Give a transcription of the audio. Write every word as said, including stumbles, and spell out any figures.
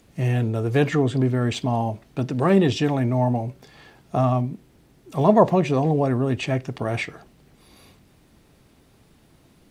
and uh, the ventricles can be very small, but the brain is generally normal. Um, a lumbar puncture is the only way to really check the pressure.